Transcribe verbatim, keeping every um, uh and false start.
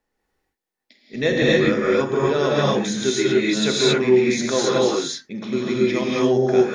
In Edinburgh, Opera House studied several leading scholars, including John Walker.